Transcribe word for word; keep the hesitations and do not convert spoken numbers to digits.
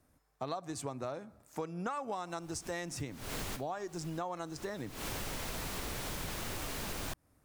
I love this one though. For no one understands him. Why does no one understand him?